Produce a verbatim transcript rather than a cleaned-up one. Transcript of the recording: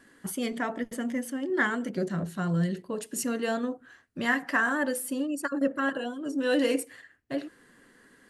Assim, ele tava prestando atenção em nada que eu tava falando. Ele ficou, tipo assim, olhando minha cara, assim, sabe, reparando os meus jeitos.